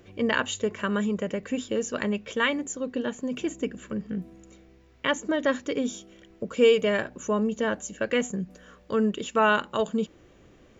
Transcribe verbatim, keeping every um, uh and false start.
in der Abstellkammer hinter der Küche so eine kleine zurückgelassene Kiste gefunden. Erstmal dachte ich, okay, der Vormieter hat sie vergessen und ich war auch nicht